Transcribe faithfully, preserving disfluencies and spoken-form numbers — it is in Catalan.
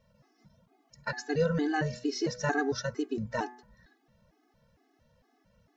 Exteriorment l'edifici està arrebossat i pintat.